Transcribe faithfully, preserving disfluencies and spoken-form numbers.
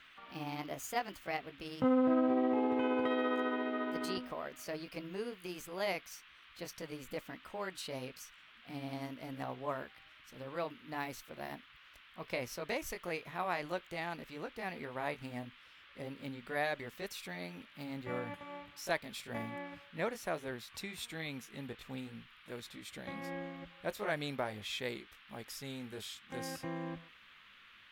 And a seventh fret would be the G chord. So you can move these licks just to these different chord shapes, and, and they'll work. So they're real nice for that. Okay, so basically how I look down, if you look down at your right hand and, and you grab your fifth string and your second string, notice how there's two strings in between those two strings. That's what I mean by a shape, like seeing this, this